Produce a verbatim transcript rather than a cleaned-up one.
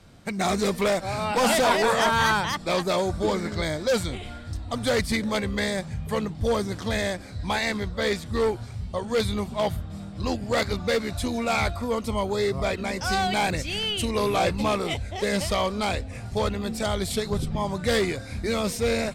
No, I'm just playing. What's up, world? That was that old Poison Clan. Listen, I'm J T Money Man from the Poison Clan, Miami-based group, original off Luke Records, baby, Two Live Crew. I'm talking about way back nineteen ninety. Oh, Two Low Life Mothers, Dance All Night. Pour them mentality, shake what your mama gave you. You know what I'm saying?